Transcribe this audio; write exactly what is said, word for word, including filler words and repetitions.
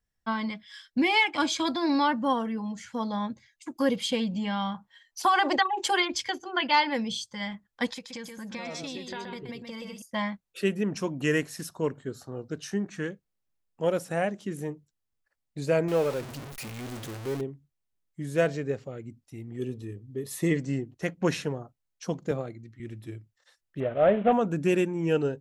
Yani. Meğer ki aşağıdan onlar bağırıyormuş falan. Çok garip şeydi ya. Sonra bir daha hiç oraya çıkasım da gelmemişti. Açıkçası Ya bir gerçeği şey itiraf diyeyim mi? etmek gerekirse. Bir şey diyeyim mi? Çok gereksiz korkuyorsun orada. Çünkü orası herkesin düzenli olarak gittiği, yürüdüğü, benim yüzlerce defa gittiğim, yürüdüğüm, ve sevdiğim, tek başıma çok defa gidip yürüdüğüm bir yer. Aynı zamanda derenin yanı,